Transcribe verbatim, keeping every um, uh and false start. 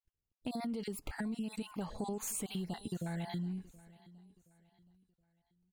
and it is permeating the whole city that you are in.